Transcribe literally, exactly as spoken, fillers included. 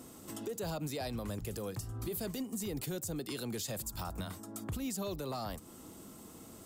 Bitte haben Sie einen Moment Geduld. Wir verbinden Sie in Kürze mit Ihrem Geschäftspartner. Please hold the line.